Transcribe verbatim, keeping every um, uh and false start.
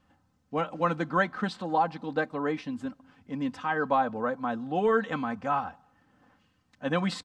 One of the great Christological declarations in, in the entire Bible, right? My Lord and my God. And then we